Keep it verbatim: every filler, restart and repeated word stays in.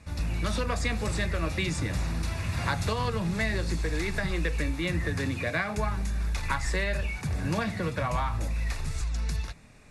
No solo a cien por ciento Noticias, a todos los medios y periodistas independientes de Nicaragua, hacer nuestro trabajo.